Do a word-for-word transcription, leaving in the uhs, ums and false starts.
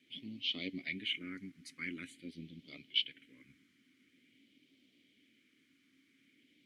Scheiben eingeschlagen und zwei Laster sind in Brand gesteckt worden.